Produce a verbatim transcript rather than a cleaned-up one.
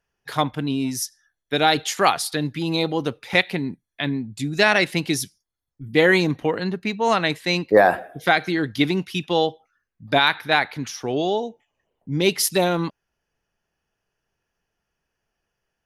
companies that I trust, and being able to pick and, and do that, I think is very important to people. And I think yeah. the fact that you're giving people back that control makes them